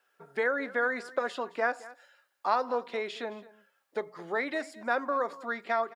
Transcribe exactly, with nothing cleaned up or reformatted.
Very, very special guest on location, the greatest member of Three Count